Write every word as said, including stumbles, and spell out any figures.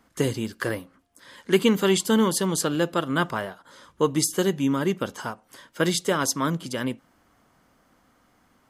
تحریر کریں۔ لیکن فرشتوں نے اسے مصلی پر نہ پایا، وہ بستر بیماری پر تھا۔ فرشتے آسمان کی جانب